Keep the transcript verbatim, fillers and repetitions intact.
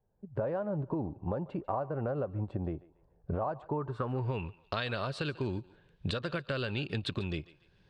దయానంద్కు మంచి ఆదరణ లభించింది. రాజ్కోట్ సమూహం ఆయన ఆశలకు జతకట్టాలని ఎంచుకుంది.